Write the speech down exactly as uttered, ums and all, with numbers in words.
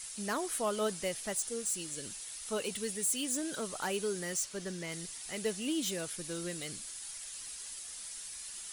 Now followed their festal season, for it was the season of idleness for the men and of leisure for the women.